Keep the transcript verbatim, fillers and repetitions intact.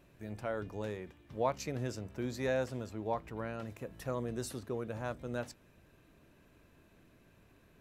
the entire glade. Watching his enthusiasm as we walked around, he kept telling me this was going to happen. That's